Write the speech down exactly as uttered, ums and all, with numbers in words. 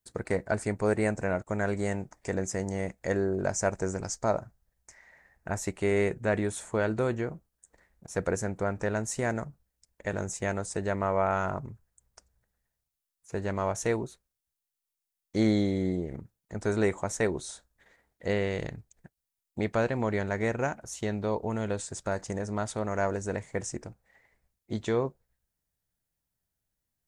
porque al fin podría entrenar con alguien que le enseñe el- las artes de la espada. Así que Darius fue al dojo, se presentó ante el anciano. El anciano se llamaba, se llamaba Zeus. Y entonces le dijo a Zeus, eh, mi padre murió en la guerra siendo uno de los espadachines más honorables del ejército. Y yo